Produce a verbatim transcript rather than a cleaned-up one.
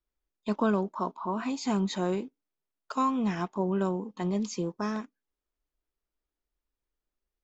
有個老婆婆喺上水江雅寶路等緊小巴